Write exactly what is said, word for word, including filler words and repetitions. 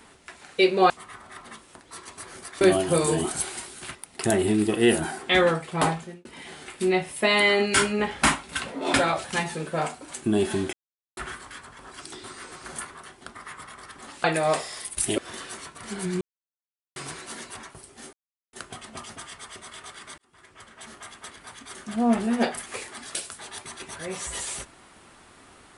It might. Might cool. Okay, who have we got here? Error typing. Nathan Clark. Nathan Clark. Nathan Clark. I know. Yep. Oh, look. Grace.